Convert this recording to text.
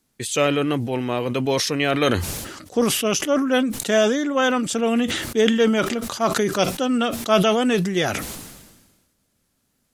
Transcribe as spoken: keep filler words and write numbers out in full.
İsrail'lerine bolmağıda borçlanýarlar. Kursdaşlar bilen täze il bayramçylygyny bellemeklik hakykatdan da gadagan edilýär.